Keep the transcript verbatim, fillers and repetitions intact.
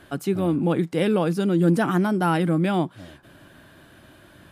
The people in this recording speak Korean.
지금 뭐 일 대 일로 해서는 연장 안 한다 이러면